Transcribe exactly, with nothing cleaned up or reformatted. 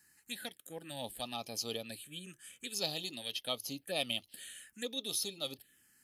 і хардкорного фаната «Зоряних війн», і взагалі новачка в цій темі. Не буду сильно від...